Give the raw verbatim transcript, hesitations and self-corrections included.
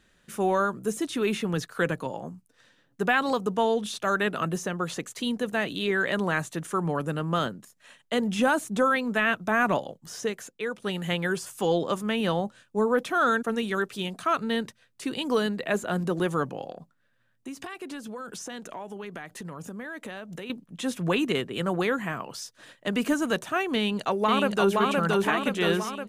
For the situation was critical. The Battle of the Bulge started on December sixteenth of that year and lasted for more than a month. And just during that battle, six airplane hangars full of mail were returned from the European continent to England as undeliverable. These packages weren't sent all the way back to North America. They just waited in a warehouse. And because of the timing, a lot of those return packages